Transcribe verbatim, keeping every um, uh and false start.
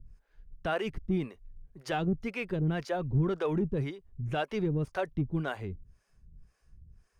तारीख तीन. जागतिकीकरणाच्या घोडदौडीतही जातीव्यवस्था टिकून आहे.